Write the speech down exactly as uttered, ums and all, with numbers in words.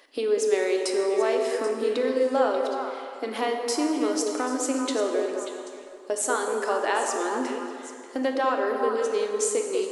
He was married to a wife whom he dearly loved, and had two most promising children, a son called Asmund, and a daughter who was named Signy.